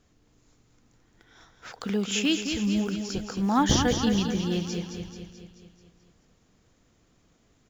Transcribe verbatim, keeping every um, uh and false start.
включить мультик маша и медведи